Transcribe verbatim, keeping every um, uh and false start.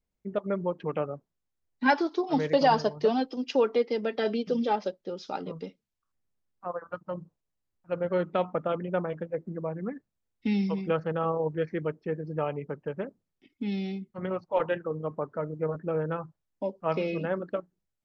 तब मैं बहुत छोटा था। हाँ तो तुम उस पे अमेरिका जा में हुआ सकते था। हो ना, तुम छोटे थे बट अभी तुम जा सकते हो उस वाले हाँ। पे। हाँ भाई, मतलब तब मतलब मेरे को इतना पता भी नहीं था माइकल जैक्सन के बारे में। और हम्म प्लस है ना, ऑब्वियसली बच्चे थे तो जा नहीं सकते थे। हम्म। तो मैं उसको अटेंड करूंगा पक्का, क्योंकि मतलब है ना, ओके। काफी सुना है मतलब।